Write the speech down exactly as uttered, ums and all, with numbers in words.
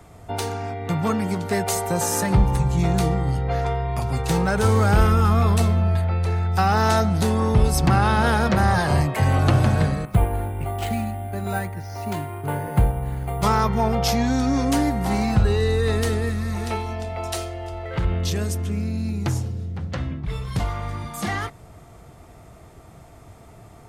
I'm wondering if it's the same for you. But when you're not around, I lose my mind. Cause you keep it like a secret. Why won't you reveal it? Just please.